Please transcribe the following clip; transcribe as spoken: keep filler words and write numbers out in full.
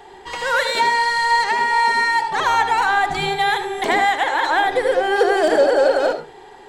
떨어지는 해를